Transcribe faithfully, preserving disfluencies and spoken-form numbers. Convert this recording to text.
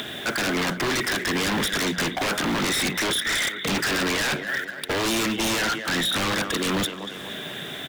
la calamidad pública teníamos treinta y cuatro municipios en calamidad. Hoy en día, a esta hora, tenemos